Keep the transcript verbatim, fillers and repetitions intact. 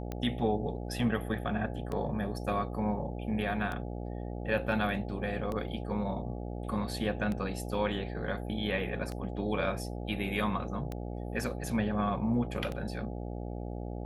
Tipo, siempre fui fanático, me gustaba como Indiana era tan aventurero y como conocía tanto de historia y geografía y de las culturas y de idiomas, ¿no? Eso, eso me llamaba mucho la atención.